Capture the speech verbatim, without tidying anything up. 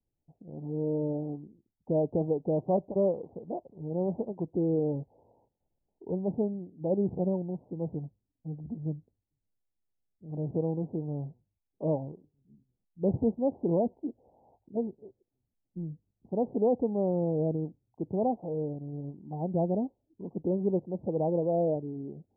يعني ك ك كفترة ف- لا يعني أنا مثلا كنت، قول مثلا بقالي سنة ونص مثلا نزلت الجيم. أنا سنة ونص ما اه بس في نفس الوقت، نز- مم. في نفس الوقت ما يعني كنت بلعب يعني ما عندي عجلة، وكنت بنزل اتمشى بالعجلة بقى يعني.